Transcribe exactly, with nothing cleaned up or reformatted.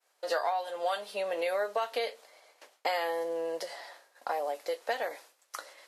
They're all in one humanure bucket, and I liked it better.